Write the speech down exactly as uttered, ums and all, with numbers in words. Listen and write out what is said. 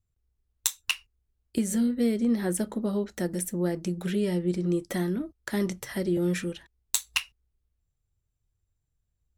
Izooba eri nihaza kubaho obutagasi bwa diguri abiri n'itaano kandi tihariyo njura.